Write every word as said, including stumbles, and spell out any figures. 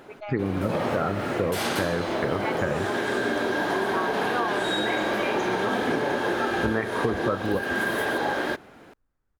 Seconda stanza, ok, ok, ok. Non è colpa tua.